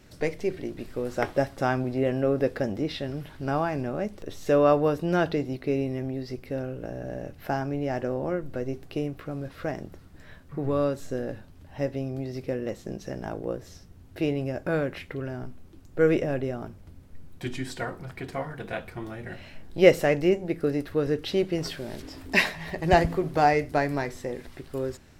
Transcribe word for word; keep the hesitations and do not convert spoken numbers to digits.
Respectively, because at that time we didn't know the condition. Now I know it. So I was not educated in a musical uh, family at all, but it came from a friend who was uh, having musical lessons, and I was feeling an urge to learn very early on. Did you start with guitar, or did that come later? Yes, I did, because it was a cheap instrument and I could buy it by myself, because